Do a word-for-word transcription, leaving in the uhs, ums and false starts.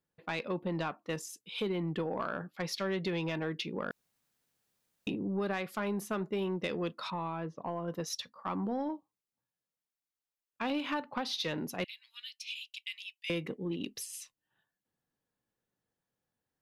If I opened up this hidden door, if I started doing energy work, would I find something that would cause all of this to crumble? I had questions. I didn't want to take any big leaps.